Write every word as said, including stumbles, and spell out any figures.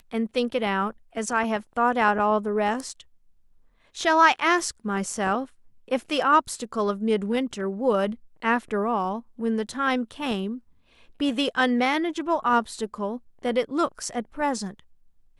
and think it out as I have thought out all the rest? Shall I ask myself if the obstacle of midwinter would, after all, when the time came, be the unmanageable obstacle that it looks at present?